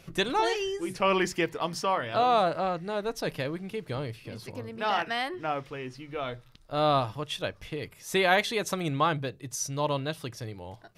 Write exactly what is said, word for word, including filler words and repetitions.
Didn't I? We totally skipped it. I'm sorry. Oh, uh, no, that's okay. We can keep going if you guys want. Is it going to be no, Batman? No, please. You go. Uh, what should I pick? See, I actually had something in mind, but it's not on Netflix anymore.